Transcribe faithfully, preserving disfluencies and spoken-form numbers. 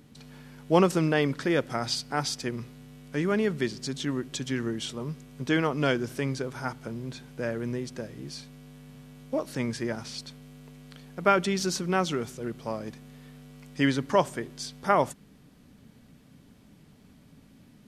One of them, named Cleopas, asked him, "Are you only a visitor to Jerusalem, and do not know the things that have happened there in these days?" "What things?" he asked. "About Jesus of Nazareth," they replied. "He was a prophet, powerful